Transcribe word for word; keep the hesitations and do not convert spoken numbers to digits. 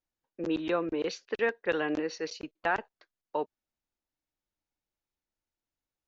Millor mestre que la necessitat o